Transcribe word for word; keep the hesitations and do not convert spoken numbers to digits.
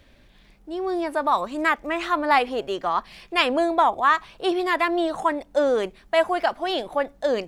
นี่มึงยังจะบอกว่าพี่นัทไม่ทำอะไรผิดอีกเหรอไหนมึงบอกว่าอีพี่นัทมีคนอื่นไปคุยกับผู้หญิงคนอื่น